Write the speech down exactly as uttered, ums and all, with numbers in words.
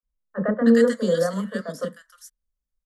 Acá también lo celebramos el catorce.